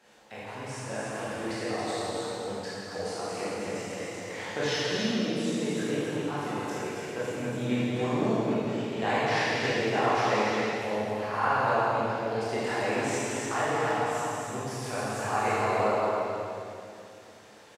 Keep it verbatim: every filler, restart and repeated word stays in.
Ey, Kunst, äh, verflößt ja auch so so grundgroßartige Intensität. Das Spielen mit Symmetrie und Asymmetrie, das in die Volumen hineinsteckende Darstellen von haarlauben Details des Alltags nutzt für ein Sagenhauer